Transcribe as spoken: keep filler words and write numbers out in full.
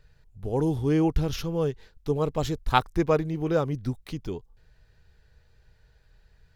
বড় হয়ে ওঠার সময় তোমার পাশে থাকতে পারিনি বলে আমি দুঃখিত।